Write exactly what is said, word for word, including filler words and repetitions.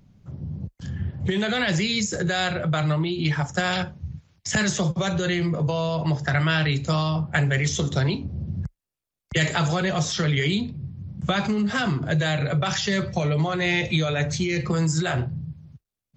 بینندگان عزیز، در برنامه این هفته سر صحبت داریم با محترمه ریتا انوری سلطانی، یک افغان استرالیایی و اکنون هم در بخش پارلمان ایالتی کوینزلند